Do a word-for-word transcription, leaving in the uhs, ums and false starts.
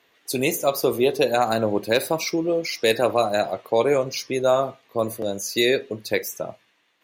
Zunächst absolvierte er eine Hotelfachschule, später war er Akkordeonspieler, Konferencier und Texter.